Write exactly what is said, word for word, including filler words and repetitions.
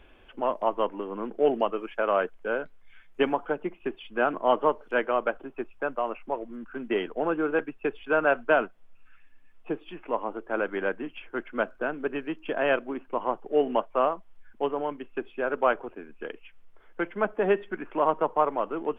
çıxma azadlığının olmadığı şəraitdə demokratik seçkidən, azad rəqabətli seçkidən danışmaq mümkün deyil. Ona görə də biz seçkidən əvvəl seçki islahatı tələb elədik hökumətdən və dedik ki, əgər bu islahat olmasa, o zaman biz seçkiləri boykot edəcəyik. Hökumət də heç bir islahat aparmadı. O